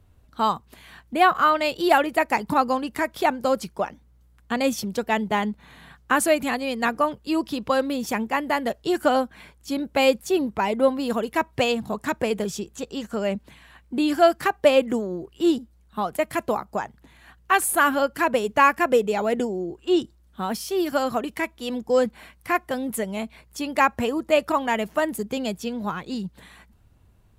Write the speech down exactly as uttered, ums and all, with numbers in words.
吼，了后呢，以后你再家看讲你较欠倒一罐，安尼是毋足简单。啊，所以听见若讲有机保养品上简单的一盒，真白净白润米，互你较白，互较白就是这一盒的。二盒较白乳液，吼，这较大罐。啊，三盒较袂焦、较袂撩的乳液，吼，四盒互你较金均、较光泽的，增加皮肤抵抗力的分子丁的精华液。